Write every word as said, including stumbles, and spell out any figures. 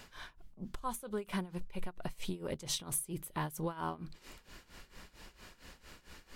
possibly kind of pick up a few additional seats as well.